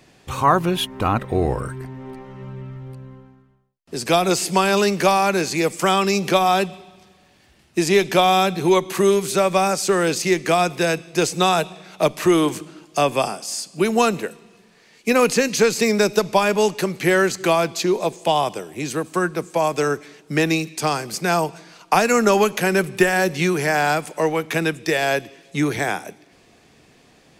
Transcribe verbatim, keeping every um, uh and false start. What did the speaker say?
harvest dot org. Is God a smiling God? Is he a frowning God? Is he a God who approves of us, or is he a God that does not approve of us? We wonder. You know, it's interesting that the Bible compares God to a father. He's referred to father many times. Now, I don't know what kind of dad you have or what kind of dad you had.